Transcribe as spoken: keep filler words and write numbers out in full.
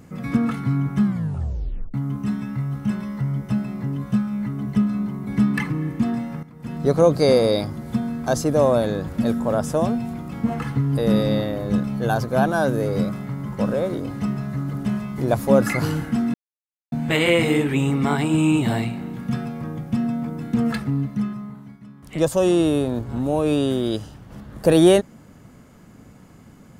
Yo creo que ha sido el, el corazón, eh, las ganas de correr y, y la fuerza. Yo soy muy creyente.